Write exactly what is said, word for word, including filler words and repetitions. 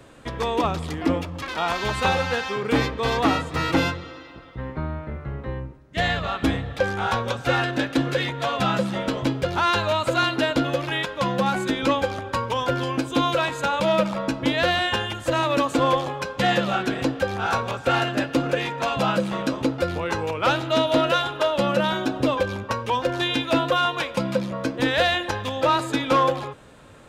Rico vacilón, a gozar de tu rico vacilón. Llévame a gozar de tu rico vacilón, a gozar de tu rico vacilón, con dulzura y sabor bien sabroso. Llévame a gozar de tu rico vacilón. Voy volando, volando, volando contigo, mami, en tu vacilón.